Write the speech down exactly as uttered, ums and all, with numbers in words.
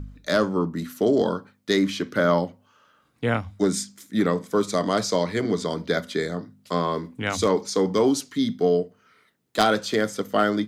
ever before. Dave Chappelle yeah. was, you know, the first time I saw him was on Def Jam. Um, yeah. So so those people got a chance to finally